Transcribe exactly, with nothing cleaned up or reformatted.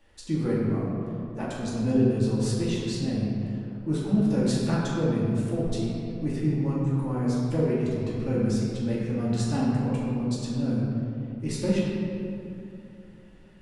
Stu Gregoire, that was the milliner's auspicious name, was one of those fat women of forty with whom one requires very little diplomacy to make them understand what one wants to know, especially